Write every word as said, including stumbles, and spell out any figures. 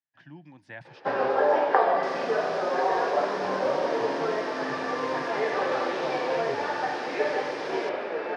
klugen und sehr verständlichen.